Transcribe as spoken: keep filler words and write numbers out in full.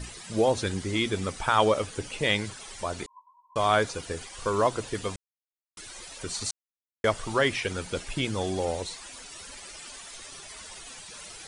was indeed in the power of the king by the exercise of his prerogative of to sustain the operation of the penal laws.